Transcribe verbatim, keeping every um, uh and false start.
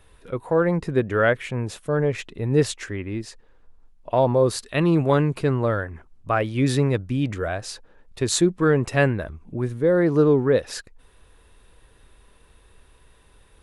According to the directions furnished in this treatise, almost anyone can learn, by using a bee dress, to superintend them with very little risk.